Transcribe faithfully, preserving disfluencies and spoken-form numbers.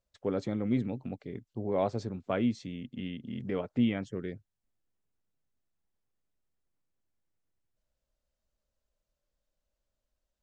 escuela hacían lo mismo, como que tú jugabas a ser un país y, y, y debatían sobre...